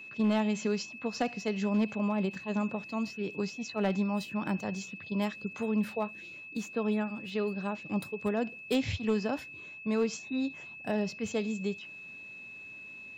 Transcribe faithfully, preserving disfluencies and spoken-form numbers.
interdisciplinaire, et c'est aussi pour ça que cette journée, pour moi, elle est très importante. C'est aussi sur la dimension interdisciplinaire que, pour une fois, historiens, géographes, anthropologues et philosophes, mais aussi euh, spécialistes d'études